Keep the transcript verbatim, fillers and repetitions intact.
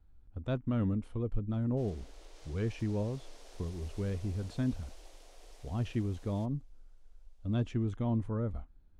At that moment Philip had known all, where she was, for it was where he had sent her, why she was gone, and that she was gone forever.